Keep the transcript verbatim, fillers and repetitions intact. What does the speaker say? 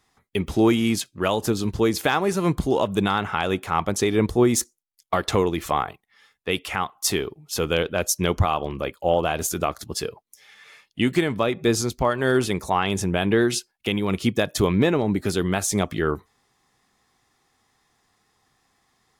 employees, relatives, employees, families of empl- of the non-highly compensated employees are totally fine. They count too. So that's no problem. Like all that is deductible too. You can invite business partners and clients and vendors. Again, you want to keep that to a minimum because they're messing up your